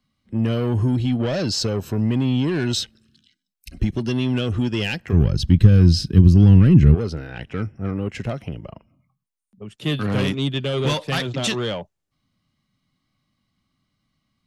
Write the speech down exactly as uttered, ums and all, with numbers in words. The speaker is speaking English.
know who he was. So for many years, people didn't even know who the actor was because it was the Lone Ranger. It wasn't an actor. I don't know what you're talking about. Those kids right. don't need to know that well, Santa's I, not just, real.